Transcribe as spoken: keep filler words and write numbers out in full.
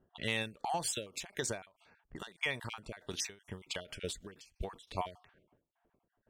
And also, check us out. If you'd like to get in contact with the show, you can reach out to us, rich sports talk